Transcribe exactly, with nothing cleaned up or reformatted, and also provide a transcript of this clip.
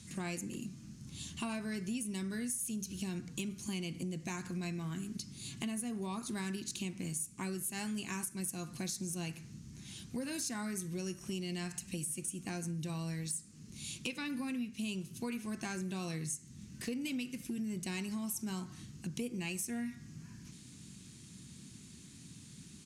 prize me. However, these numbers seemed to become implanted in the back of my mind, and as I walked around each campus, I would silently ask myself questions like, were those showers really clean enough to pay sixty thousand dollars? If I'm going to be paying forty-four thousand dollars, couldn't they make the food in the dining hall smell a bit nicer?